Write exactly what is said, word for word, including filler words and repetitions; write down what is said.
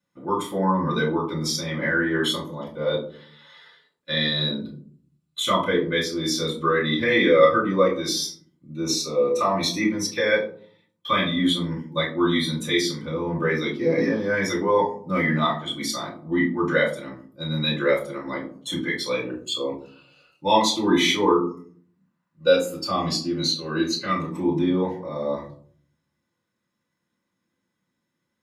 worked for him or they worked in the same area or something like that. And Sean Payton basically says, Brady, hey, I uh, heard you like this this uh, Tommy Stevens cat. Plan to use him like we're using Taysom Hill. And Brady's like, yeah, yeah, yeah. He's like, well, no, you're not, because we signed. We, we're drafting him. And then they drafted him like two picks later. So long story short, that's the Tommy Stevens story. It's kind of a cool deal. Uh,